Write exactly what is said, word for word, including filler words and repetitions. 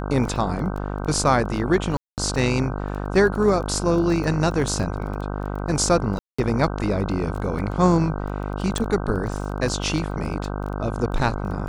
In time, beside the original disdain, there grew up slowly another sentiment, and suddenly, giving up the idea of going home, he took a berth as chief mate of the Patna.